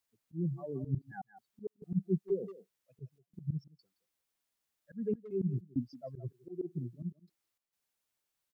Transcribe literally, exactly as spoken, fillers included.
a few Halloween tasks feel unfulfilled, like it's missing something. Every day changes to discover the portal to the one